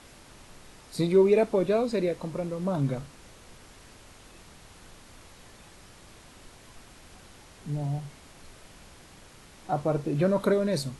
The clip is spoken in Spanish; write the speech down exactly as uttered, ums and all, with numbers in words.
Si yo hubiera apoyado sería comprando manga. No. Aparte, yo no creo en eso.